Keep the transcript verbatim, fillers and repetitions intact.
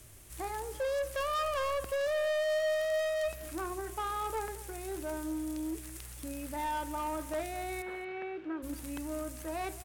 And she so lucky from her father's prison. She vowed Lord Bateman she would bet